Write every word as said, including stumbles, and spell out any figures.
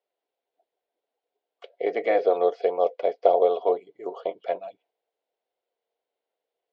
Ei ddigeddon wrth ei mortaeth dawel hwy uwch ein pennau.